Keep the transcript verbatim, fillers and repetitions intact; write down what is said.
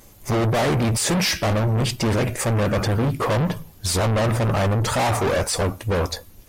wobei die Zündspannung nicht direkt von der Batterie kommt, sondern von einem Trafo erzeugt wird.